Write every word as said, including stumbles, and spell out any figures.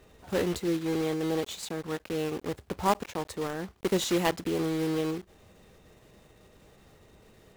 put into a union the minute she started working with the Paw Patrol tour, because she had to be in a union